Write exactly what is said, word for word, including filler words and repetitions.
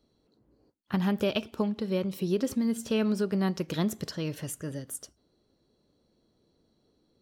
Anhand der Eckpunkte werden für jedes Ministerium sogenannte Grenzbeträge festgesetzt.